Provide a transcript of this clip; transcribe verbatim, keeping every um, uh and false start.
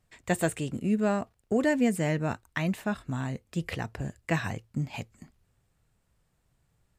dass das Gegenüber oder wir selber einfach mal die Klappe gehalten hätten.